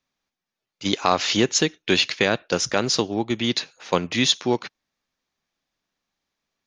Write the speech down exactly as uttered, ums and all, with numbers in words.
Die A vierzig durchquert das ganze Ruhrgebiet von Duisburg